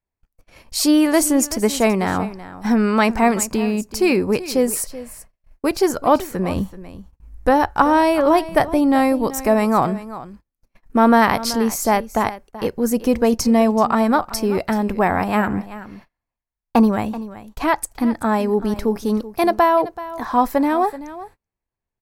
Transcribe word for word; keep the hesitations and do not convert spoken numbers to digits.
She listens to the show now. Um, my parents do too, which is which is odd for me. But I like that they know what's going on. Mama actually said that it was a good way to know what I am up to and where I am. Anyway, Kat and I will be talking in about half an hour.